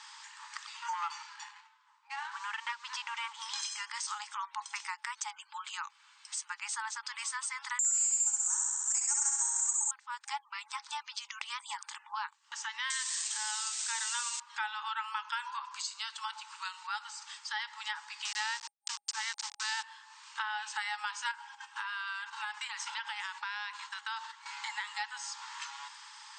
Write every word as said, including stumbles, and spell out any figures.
Menurut Dakmiji Durian ini digagas oleh kelompok P K K Candi Mulyo. Sebagai salah satu desa sentra durian, mereka memanfaatkan banyaknya biji durian yang terbuang. Biasanya uh, karena kalau orang makan kok bijinya cuma dibuang-buang, terus saya punya pikiran, saya coba uh, saya masak, uh, nanti hasilnya kayak apa gitu, toh enak enggak, terus